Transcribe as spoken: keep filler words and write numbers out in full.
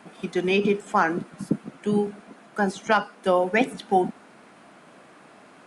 he donated funds to construct the Westport